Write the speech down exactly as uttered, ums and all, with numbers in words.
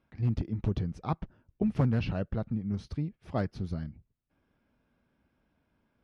lehnte Impotenz ab, um von der Schallplattenindustrie frei zu sein.